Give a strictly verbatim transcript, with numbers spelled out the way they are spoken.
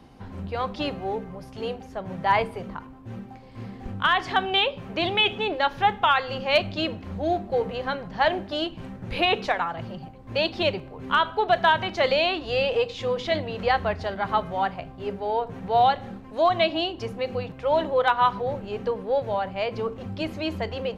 क्योंकि वो मुस्लिम समुदाय से था। आज हमने दिल में इतनी नफरत पाल ली है कि भूख को भी हम धर्म की भेंट चढ़ा रहे हैं। देखिए रिपोर्ट। आपको बताते चले, ये एक सोशल मीडिया पर चल रहा वॉर है। ये वो वॉर वो नहीं जिसमें कोई ट्रोल हो रहा हो, ये तो वो वॉर है जो इक्कीसवीं सदी में